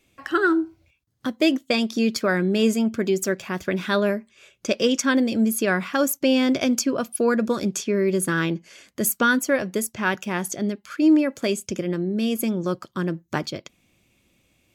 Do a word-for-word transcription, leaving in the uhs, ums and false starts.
A big thank you to our amazing producer, Catherine Heller, to Aton and the M V C R House Band, and to Affordable Interior Design, the sponsor of this podcast and the premier place to get an amazing look on a budget.